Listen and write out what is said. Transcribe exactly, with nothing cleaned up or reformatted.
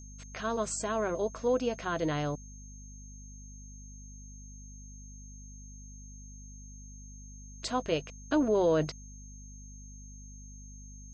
Carlos Saura or Claudia Cardinale. Topic: Award.